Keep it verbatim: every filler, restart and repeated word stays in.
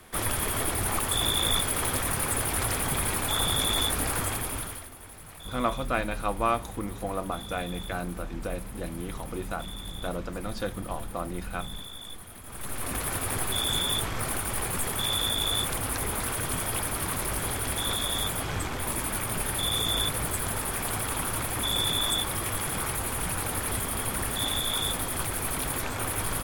ทางเราเข้าใจนะครับว่าคุณคงลำบากใจในการตัดสินใจอย่างนี้ของบริษัทแต่เราจะไม่ต้องเชิญคุณออกตอนนี้ครับ